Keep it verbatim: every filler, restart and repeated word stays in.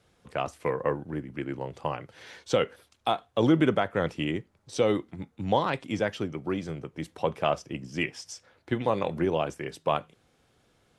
podcast for a really, really long time. So uh, a little bit of background here. So Mike is actually the reason that this podcast exists. People might not realize this, but